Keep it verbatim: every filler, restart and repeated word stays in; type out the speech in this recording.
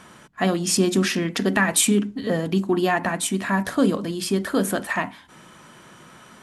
还有一些就是这个大区，呃，利古里亚大区它特有的一些特色菜。